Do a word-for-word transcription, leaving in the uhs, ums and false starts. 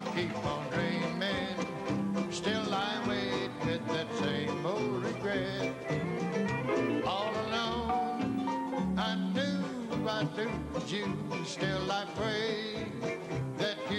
keep on dreaming. Still I wait with that same old regret. All alone, I knew I lose you. Still I pray that you